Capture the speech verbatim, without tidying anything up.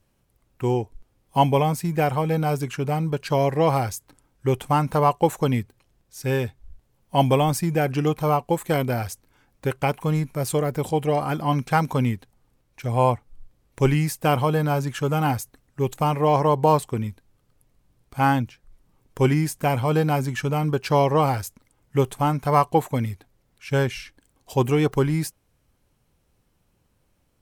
دو. آمبولانسی در حال نزدیک شدن به چهارراه است. لطفاً توقف کنید. سه. آمبولانسی در جلو توقف کرده است. دقت کنید و سرعت خود را الان کم کنید. چهار. پلیس در حال نزدیک شدن است. لطفاً راه را باز کنید. پنج. پلیس در حال نزدیک شدن به چهارراه است. لطفاً توقف کنید. شش. خودروی پلیس